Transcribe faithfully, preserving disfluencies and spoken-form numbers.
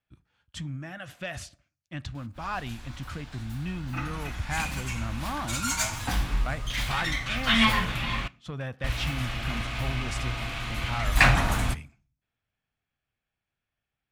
to manifest and to embody and to create the new neural pathways in our minds, right? Body and soul, so that that change becomes holistic and powerful.